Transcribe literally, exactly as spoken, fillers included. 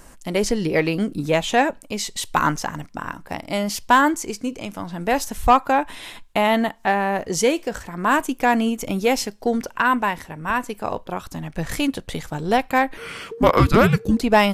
En deze leerling, Jesse, is Spaans aan het maken. En Spaans is niet een van zijn beste vakken. En uh, zeker grammatica niet. En Jesse komt aan bij een grammatica opdracht. En hij begint op zich wel lekker. Maar uiteindelijk komt hij bij een